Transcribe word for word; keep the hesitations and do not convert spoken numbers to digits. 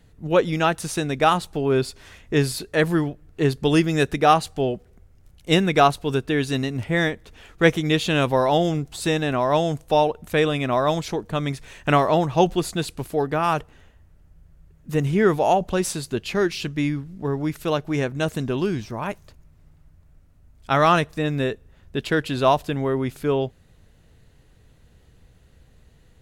what unites us in the gospel is is every is believing that the gospel, in the gospel, that there's an inherent recognition of our own sin and our own fault, failing and our own shortcomings and our own hopelessness before God. Then here, of all places, the church should be where we feel like we have nothing to lose, right? Ironic then that the church is often where we feel